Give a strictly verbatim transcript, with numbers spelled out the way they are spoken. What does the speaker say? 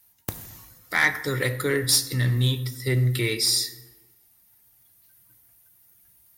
Pack the records in a neat thin case.